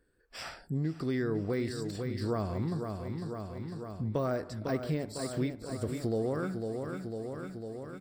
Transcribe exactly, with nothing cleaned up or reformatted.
nuclear waste, waste drum, drum, drum, drum, but I can't sweep the floor. floor, floor, floor.